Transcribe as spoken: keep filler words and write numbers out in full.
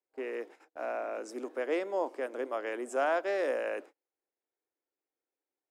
che uh, svilupperemo, che andremo a realizzare,